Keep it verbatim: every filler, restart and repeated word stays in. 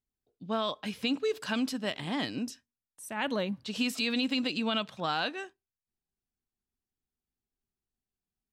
Well, I think we've come to the end. Sadly. Jaquise, do you have anything that you want to plug?